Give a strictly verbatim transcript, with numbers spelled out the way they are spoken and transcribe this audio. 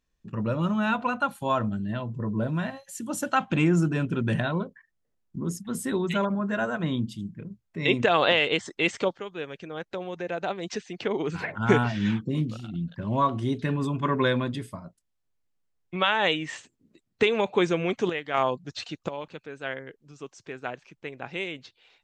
O problema não é a plataforma, né? O problema é se você está preso dentro dela ou se você usa ela moderadamente. Então, tem. Então, é, esse, esse que é o problema, que não é tão moderadamente assim que eu uso. Ah, entendi. Então, aqui temos um problema de fato. Mas tem uma coisa muito legal do TikTok, apesar dos outros pesares que tem da rede,